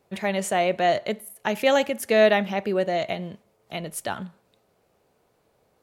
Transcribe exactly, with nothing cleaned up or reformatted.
I'm trying to say, but it's, I feel like it's good. I'm happy with it, and, and it's done.